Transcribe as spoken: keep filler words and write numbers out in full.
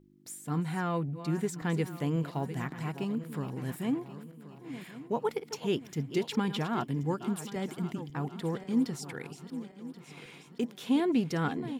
somehow do this kind of thing called backpacking for a living? What would it take to ditch my job and work instead in the outdoor industry? It can be done,